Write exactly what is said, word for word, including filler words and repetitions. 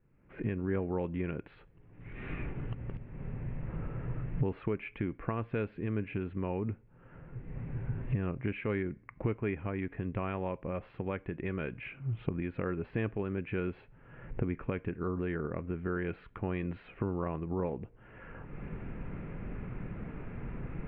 in real-world units. We'll switch to Process Images mode. And I'll just show you quickly how you can dial up a selected image. So these are the sample images that we collected earlier of the various coins from around the world.